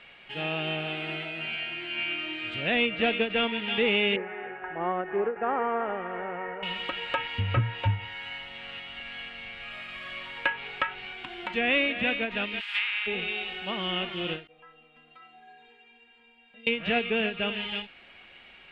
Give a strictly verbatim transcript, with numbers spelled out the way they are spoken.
जय जगदम्बे माँ दुर्गा। जय जगदम्बे माँ दुर्गा। जय जगदम्बे